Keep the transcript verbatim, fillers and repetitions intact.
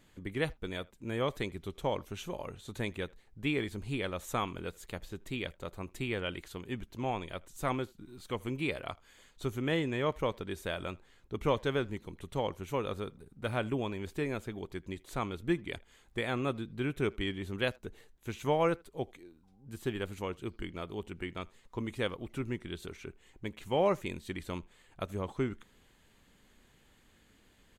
begreppen är att när jag tänker totalförsvar så tänker jag att det är liksom hela samhällets kapacitet att hantera liksom utmaningar, att samhället ska fungera. Så för mig när jag pratade i Sälen, då pratade jag väldigt mycket om totalförsvar. Alltså det här låneinvesteringarna ska gå till ett nytt samhällsbygge. Det enda du, det du tar upp är ju liksom rätt. Försvaret och det civila försvarets uppbyggnad, återuppbyggnad kommer ju kräva otroligt mycket resurser. Men kvar finns ju liksom att vi har sjuk